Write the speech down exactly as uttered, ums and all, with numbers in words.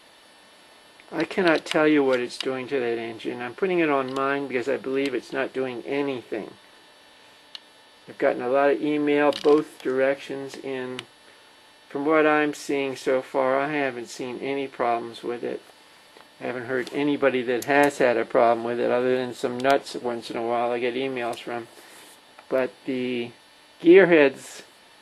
I cannot tell you what it's doing to that engine. I'm putting it on mine because I believe it's not doing anything. I've gotten a lot of email both directions, and from what I'm seeing so far, I haven't seen any problems with it. I haven't heard anybody that has had a problem with it other than some nuts once in a while I get emails from. But the gearheads